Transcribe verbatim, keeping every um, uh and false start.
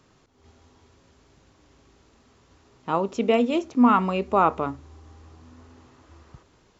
а у тебя есть мама и папа